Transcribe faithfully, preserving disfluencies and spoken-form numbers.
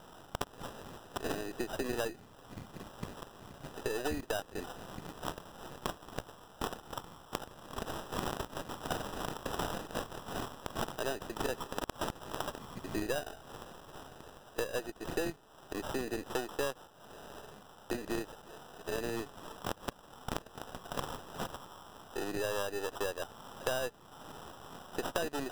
I don't suggest you do that. As it is go, as soon as it's finished there, do this, and do that, do that, do that. So, just so do